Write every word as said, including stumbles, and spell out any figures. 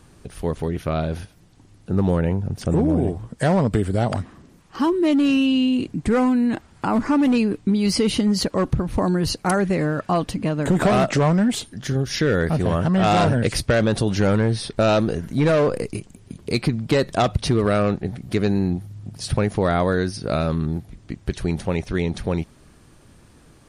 at four forty-five in the morning on Sunday Ooh, morning. Ellen will pay for that one. How many drone, or how many musicians or performers are there altogether? Can we call uh, it droners? Dr- sure, if okay. you want. How many uh, droners? Experimental droners. Um, you know, it, it could get up to around, given it's twenty-four hours, um, b- between twenty-three and twenty.